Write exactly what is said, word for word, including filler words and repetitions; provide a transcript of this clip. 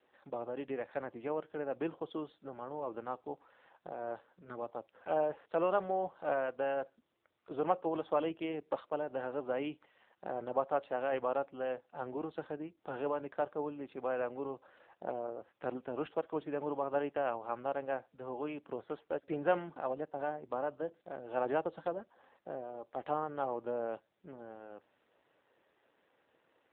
باغداري ډېره ښه نتیجه ورکړې ده، بالخصوص د مڼو او د ناکو نباتات. څلورم مو د زرمت په ولسوالۍ کې په خپله د هغه ځایي نباتات چې هغه عبارت له انګورو څخه دي په هغې باندې کار کول دي چې باید انګورو ته رشد ورکول شي د انګورو باغدارۍ ته، او همدارنګه د هغوی پروسس ته. پنځم اولیت هغه عبارت د غلجاتو څخه ده، پټان او د